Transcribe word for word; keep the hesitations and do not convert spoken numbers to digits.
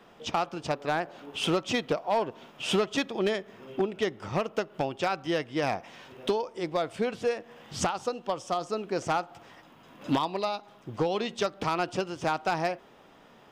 छात्र छात्राएं सुरक्षित और सुरक्षित उन्हें उनके घर तक पहुंचा दिया गया है। तो एक बार फिर से शासन प्रशासन के साथ मामला गौरीचक थाना क्षेत्र से आता है।